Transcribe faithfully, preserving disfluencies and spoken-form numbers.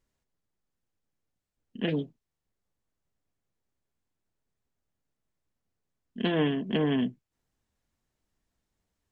응, 응, 응.